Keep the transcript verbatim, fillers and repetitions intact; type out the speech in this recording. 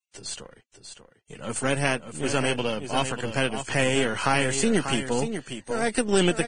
the story, the story. You know, if Red Hat if was Red unable Hat to offer competitive offer pay or hire, senior, or hire people, senior people, I could limit the